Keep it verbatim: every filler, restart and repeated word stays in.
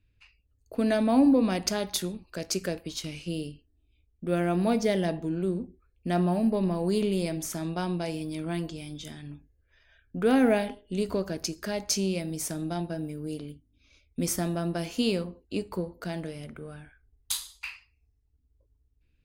Kuna maumbo matatu katika picha hii. Duara moja la buluu na maumbo mawili ya msambamba yenye rangi ya njano. Duara liko katikati ya misambamba miwili. Misambamba hiyo iko kando ya duara.